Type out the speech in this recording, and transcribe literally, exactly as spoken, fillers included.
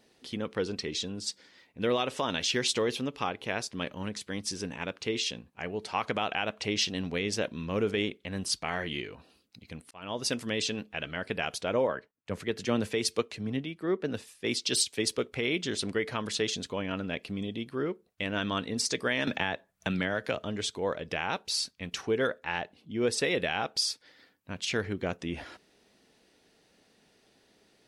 keynote presentations, and they're a lot of fun. I share stories from the podcast and my own experiences in adaptation. I will talk about adaptation in ways that motivate and inspire you. You can find all this information at america adapts dot org. Don't forget to join the Facebook community group and the Face Just Facebook page. There's some great conversations going on in that community group. And I'm on Instagram at America underscore adapts and Twitter at U S A adapts. Not sure who got the